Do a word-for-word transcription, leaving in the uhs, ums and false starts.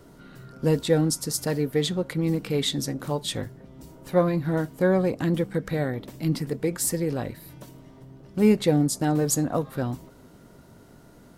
led Jones to study visual communications and culture, throwing her, thoroughly underprepared, into the big city life. Leah Jones now lives in Oakville.